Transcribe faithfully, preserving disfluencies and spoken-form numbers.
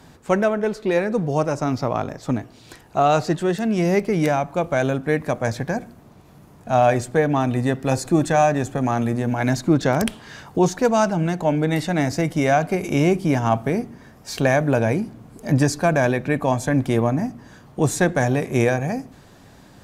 Fundamentals clear है तो बहुत आसान सवाल है। सुने, सिचुएशन ये है कि ये आपका पैरेलल प्लेट कैपेसिटर, इस पे मान लीजिए प्लस क्यू चार्ज, इस पे मान लीजिए माइनस क्यू चार्ज। उसके बाद हमने कॉम्बिनेशन ऐसे किया कि एक यहाँ पे स्लैब लगाई जिसका डाइलेक्ट्रिक कांस्टेंट के वन है, उससे पहले एयर है,